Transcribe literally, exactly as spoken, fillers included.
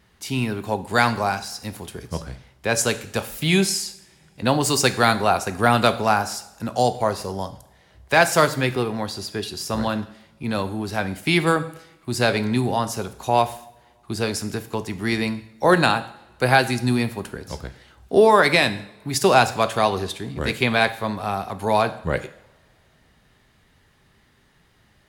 team that we call ground glass infiltrates. Okay. That's like diffuse and almost looks like ground glass, like ground up glass in all parts of the lung. That starts to make it a little bit more suspicious. Someone, right. you know, who was having fever, who's having new onset of cough, who's having some difficulty breathing, or not, but has these new infiltrates. Okay. Or again, we still ask about travel history. If right. they came back from uh, abroad. Right.